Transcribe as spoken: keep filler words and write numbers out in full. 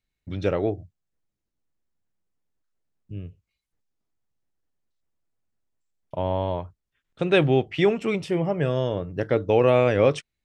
문제라고? 음. 어. 근데 뭐 비용 쪽인 질문하면 약간 너랑 여자친구